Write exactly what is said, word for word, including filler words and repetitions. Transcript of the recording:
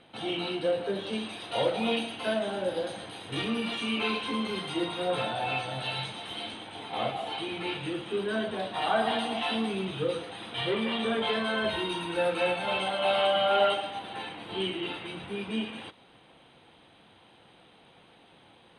অনেক তারা আজকের জোছনাটা আর সুন্দর গঙ্গা জাদুর পৃথিবী।